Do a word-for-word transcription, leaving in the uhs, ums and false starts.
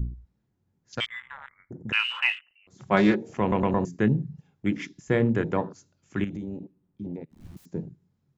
Fired from Boston, which sent the dogs fleeing in an instant.